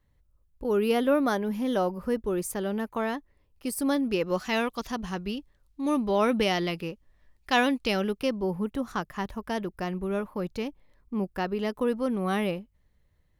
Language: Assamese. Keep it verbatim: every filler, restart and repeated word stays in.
পৰিয়ালৰ মানুহে লগ হৈ পৰিচালনা কৰা কিছুমান ব্যৱসায়ৰ কথা ভাবি মোৰ বৰ বেয়া লাগে কাৰণ তেওঁলোকে বহুতো শাখা থকা দোকানবোৰৰ সৈতে মোকাবিলা কৰিব নোৱাৰে।